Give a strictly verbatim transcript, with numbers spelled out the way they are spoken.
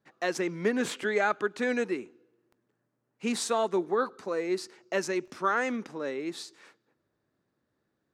as a ministry opportunity. He saw the workplace as a prime place